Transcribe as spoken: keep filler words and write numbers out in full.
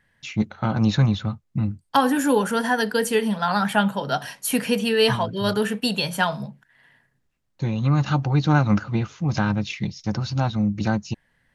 去啊，你说你说，嗯哦，就是我说他的歌其实挺朗朗上口的，去 K T V 好啊对多都是必点项目。对，因为他不会做那种特别复杂的曲子，都是那种比较简。